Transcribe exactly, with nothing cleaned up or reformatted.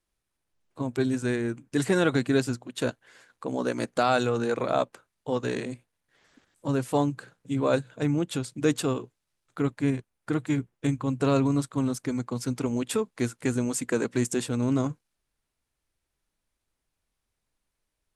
Como pelis de, del género que quieres escuchar, como de metal o de rap o de, o de funk, igual, hay muchos. De hecho, creo que, creo que he encontrado algunos con los que me concentro mucho, que es, que es de música de PlayStation uno.